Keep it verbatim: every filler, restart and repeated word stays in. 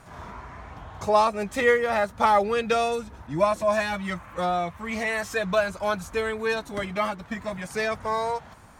Cloth interior, has power windows. You also have your uh, free handset buttons on the steering wheel to where you don't have to pick up your cell phone.